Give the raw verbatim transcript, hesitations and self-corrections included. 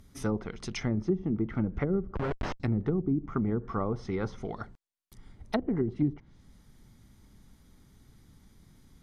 filters to transition between a pair of clips and Adobe Premiere Pro C S four. Editors used